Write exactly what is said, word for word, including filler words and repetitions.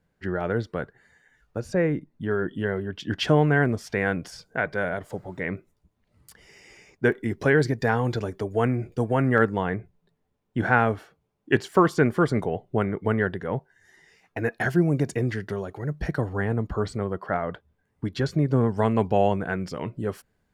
you rathers, but let's say you're you're you're you're chilling there in the stands at uh, at a football game. The, the players get down to like the one the one yard line. You have it's first and first and goal, one one yard to go, and then everyone gets injured. They're like, we're gonna pick a random person out of the crowd. We just need to run the ball in the end zone. You have